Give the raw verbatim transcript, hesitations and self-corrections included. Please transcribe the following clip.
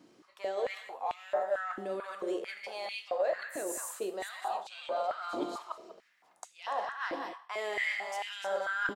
Gill, who are notably Indian poets, who female. Yeah, and um,